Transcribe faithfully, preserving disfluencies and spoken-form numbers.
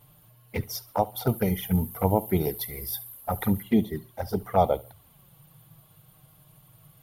Its observation probabilities are computed as a product.